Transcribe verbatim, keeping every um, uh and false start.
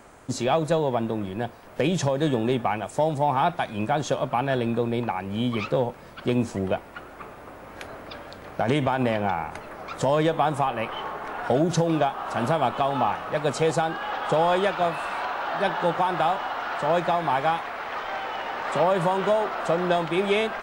現時歐洲嘅運動員咧比賽都用呢板啦，放放下突然間削一板咧，令到你難以亦都應付㗎。但係呢板靚啊！再一板發力，好衝㗎！陳七華救埋一個車身，再一個一個關鬥，再救埋㗎，再放高，盡量表演。